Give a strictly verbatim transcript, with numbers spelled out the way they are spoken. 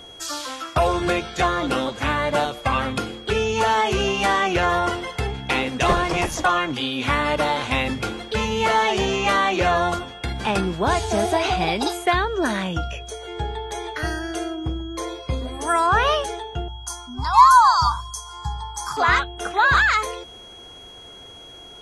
Old MacDonald had a farm, E I E I O. And on his farm he had a hen, E I E I O. And what does a hen sound like? Um, roar? No! Clap, clap!